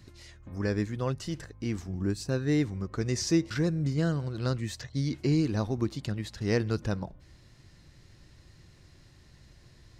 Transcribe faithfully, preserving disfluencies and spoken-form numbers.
Vous l'avez vu dans le titre et vous le savez, vous me connaissez, j'aime bien l'industrie et la robotique industrielle notamment.